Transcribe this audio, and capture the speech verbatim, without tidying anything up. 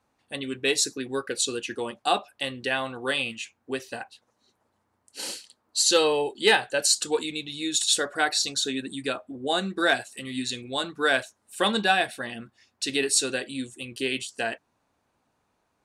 And you would basically work it so that you're going up and down range with that. So yeah, that's what you need to use to start practicing, so you, that you got one breath and you're using one breath from the diaphragm to get it so that you've engaged that